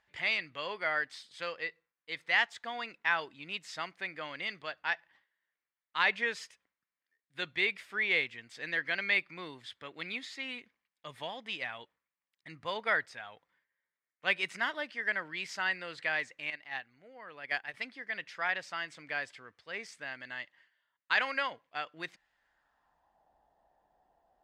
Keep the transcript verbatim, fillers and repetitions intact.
paying Bogaerts. So it, if that's going out, you need something going in. But I, I just, the big free agents, and they're going to make moves. But when you see Eovaldi out and Bogaerts out, like, it's not like you're going to re-sign those guys and add more. Like, I, I think you're going to try to sign some guys to replace them. And I, I don't know. Uh, with